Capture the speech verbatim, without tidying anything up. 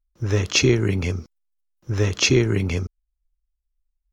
They're cheering him. They're cheering him.